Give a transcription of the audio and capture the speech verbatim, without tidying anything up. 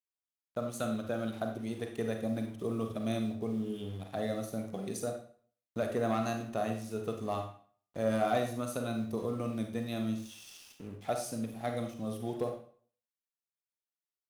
انت مثلا لما تعمل لحد بايدك كده كأنك بتقول له تمام وكل حاجة مثلا كويسة، لا كده معناها ان انت عايز تطلع. آه عايز مثلا تقول له ان الدنيا مش حاسس ان في حاجة مش مظبوطة.